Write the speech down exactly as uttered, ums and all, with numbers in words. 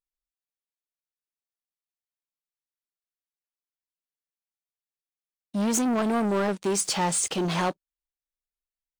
Using one or more of these tests can help